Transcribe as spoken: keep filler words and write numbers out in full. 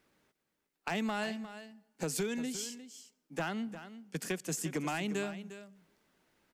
Einmal, Einmal persönlich, persönlich, dann, dann betrifft es die Gemeinde, die Gemeinde